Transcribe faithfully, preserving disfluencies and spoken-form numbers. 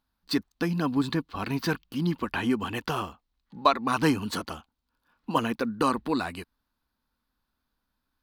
चित्तै नबुझ्ने फर्निचर किनिपठाइयो भने त बर्बादै हुन्छ त। मलाई त डर पो लाग्यो।